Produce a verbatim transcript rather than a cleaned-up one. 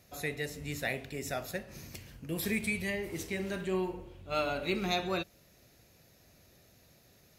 से जैसे जी साइड के हिसाब से। दूसरी चीज़ है इसके अंदर जो रिम है वो